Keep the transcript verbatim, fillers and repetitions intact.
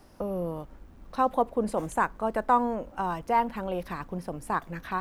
เออเข้าพบคุณสมศักดิ์ก็จะต้องเอ่อแจ้งทางเลขาคุณสมศักดิ์นะคะ